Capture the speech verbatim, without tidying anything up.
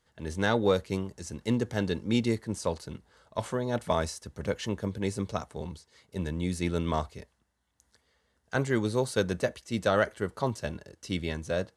and is now working as an independent media consultant offering advice to production companies and platforms in the New Zealand market. Andrew was also the Deputy Director of Content at T V N Z